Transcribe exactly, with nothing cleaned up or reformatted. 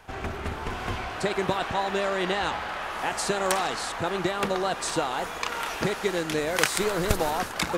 Taken by Palmieri now. At center ice. Coming down the left side. Pitkin in there to seal him off.